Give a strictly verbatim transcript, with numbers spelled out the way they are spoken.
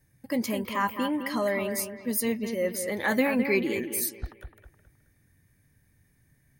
contain caffeine, colorings, preservatives, and other ingredients.